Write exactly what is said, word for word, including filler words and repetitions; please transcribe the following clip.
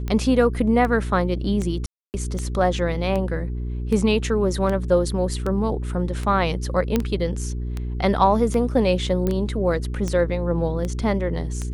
and Tito could never find it easy to face displeasure and anger. His nature was one of those most remote from defiance or impudence, and all his inclination leaned towards preserving Romola's tenderness.